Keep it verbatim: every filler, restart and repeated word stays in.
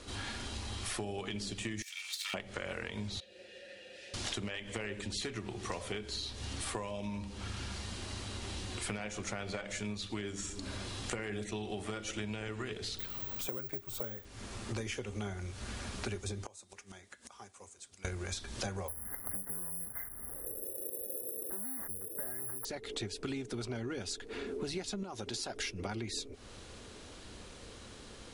for institutions like Barings to make very considerable profits from financial transactions with very little or virtually no risk. So when people say they should have known that it was impossible to make high profits with low risk, they're wrong. Executives believed there was no risk was yet another deception by Leeson.